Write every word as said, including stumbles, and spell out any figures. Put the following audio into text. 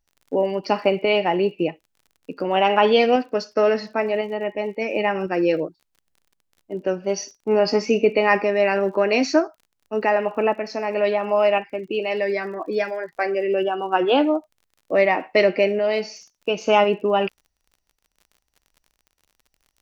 hubo mucha gente de Galicia. Y como eran gallegos, pues todos los españoles de repente éramos gallegos. Entonces, no sé si que tenga que ver algo con eso, aunque a lo mejor la persona que lo llamó era argentina y lo llamó, y llamó en español y lo llamó gallego, o era, pero que no es que sea habitual.